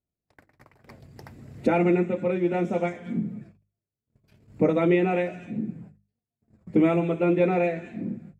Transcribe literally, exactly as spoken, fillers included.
चार महिन्यानंतर परत विधानसभा आहे, परत आम्ही येणार आहे, तुम्ही आलो मतदान देणार आहे.